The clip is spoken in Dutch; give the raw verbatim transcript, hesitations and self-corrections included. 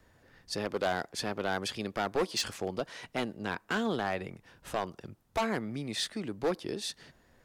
Ze hebben daar, ze hebben daar misschien een paar botjes gevonden. En naar aanleiding van een paar minuscule botjes